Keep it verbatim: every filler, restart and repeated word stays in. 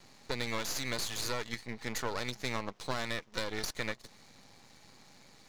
Sending O S C messages out, you can control anything on the planet that is connected